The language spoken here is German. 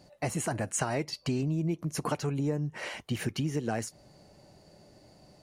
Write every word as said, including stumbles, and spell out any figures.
Es ist an der Zeit, denjenigen zu gratulieren, die für diese Leistung